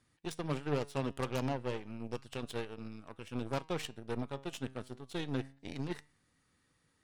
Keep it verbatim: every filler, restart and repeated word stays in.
Jest to możliwe od strony programowej dotyczącej określonych wartości, tych demokratycznych, konstytucyjnych i innych.